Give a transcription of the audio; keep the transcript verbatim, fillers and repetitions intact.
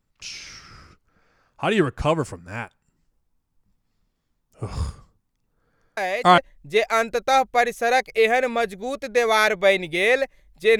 How do you recover from that? जे अंततः परिसरक एहन मजगूत देवार बनि गेल जे